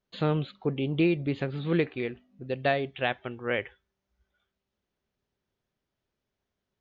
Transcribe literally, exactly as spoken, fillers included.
Some could indeed be successfully killed with the dye Trapen red.